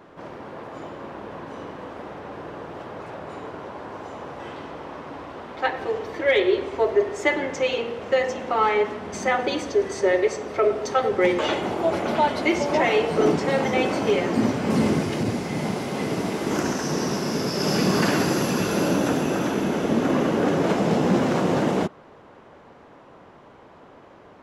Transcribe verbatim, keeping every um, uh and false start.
Platform three for the seventeen thirty-five Southeastern service from Tunbridge. This train will terminate here.